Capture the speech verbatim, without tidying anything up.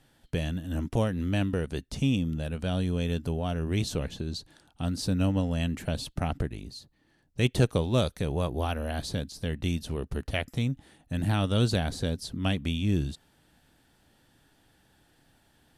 been an important member of a team that evaluated the water resources on Sonoma Land Trust properties. They took a look at what water assets their deeds were protecting and how those assets might be used.